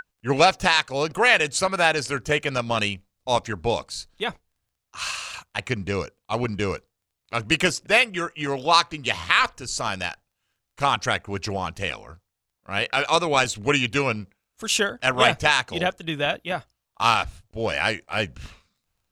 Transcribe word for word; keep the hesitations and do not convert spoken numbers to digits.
Your left tackle, and granted, some of that is they're taking the money off your books. Yeah. I couldn't do it. I wouldn't do it. Uh, because then you're you're locked in. You have to sign that contract with Jawaan Taylor, right? I, otherwise, what are you doing? For sure. At right yeah, tackle. You'd have to do that, yeah. Ah, uh, boy, I, I